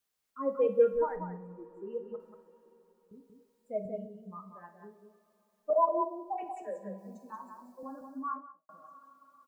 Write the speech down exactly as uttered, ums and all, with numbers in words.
I beg your pardon, Miss Lucy, said Lady Montgomery, but only thanks her to ask for one of my